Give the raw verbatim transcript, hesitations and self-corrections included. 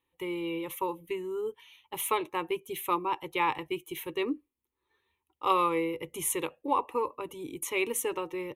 det, jeg får at vide af folk, der er vigtige for mig, at jeg er vigtig for dem. Og øh, at de sætter ord på, og de italesætter det,